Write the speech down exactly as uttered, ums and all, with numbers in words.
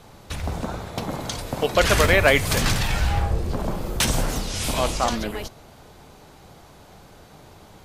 ऊपर से पड़ रही है राइट से और सामने भी।